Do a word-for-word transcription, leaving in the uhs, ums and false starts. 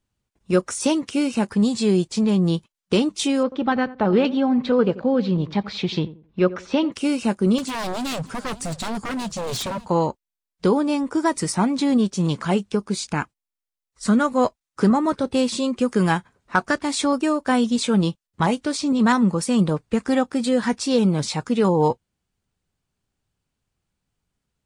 翌せんきゅうひゃくにじゅういちねんに電柱置き場だった上祇園町で工事に着手し、翌せんきゅうひゃくにじゅうにねんくがつじゅうごにちに竣工。同年くがつさんじゅうにちに開局した。その後、熊本逓信局が博多商業会議所に毎年 にまんごせんろっぴゃくろくじゅうはちえんの借料を